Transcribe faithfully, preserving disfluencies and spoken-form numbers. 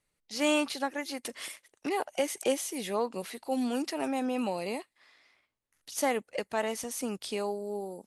Gente, não acredito. Meu, esse, esse jogo ficou muito na minha memória. Sério, é- parece assim que eu